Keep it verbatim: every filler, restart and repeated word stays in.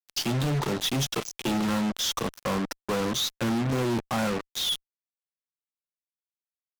The kingdom consists of England, Scotland, Wales and Northern Isles.